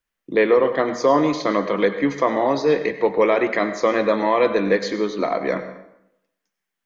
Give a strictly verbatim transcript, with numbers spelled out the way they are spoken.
Le loro canzoni sono tra le più famose e popolari canzone d'amore dell'ex Jugoslavia.